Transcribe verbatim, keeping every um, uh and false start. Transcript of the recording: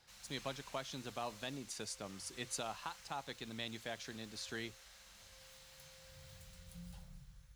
It's me a bunch of questions about vending systems. It's a hot topic in the manufacturing industry.